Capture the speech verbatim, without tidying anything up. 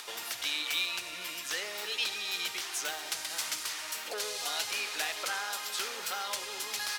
Auf die Insel Ibiza, Oma, die bleibt brav zu Haus.